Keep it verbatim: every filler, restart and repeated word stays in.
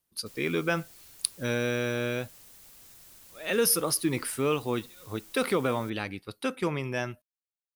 élőben. Ö, először azt tűnik föl, hogy, hogy tök jó be van világítva, tök jó minden,